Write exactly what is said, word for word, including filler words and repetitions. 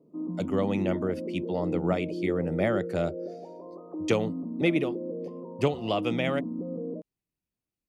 a growing number of people on the right here in America don't, maybe don't, don't love America.